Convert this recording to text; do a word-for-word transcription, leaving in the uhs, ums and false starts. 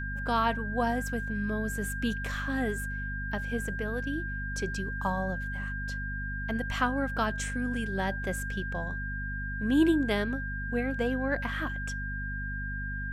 God was with Moses because of his ability to do all of that. And the power of God truly led this people, meeting them where they were at.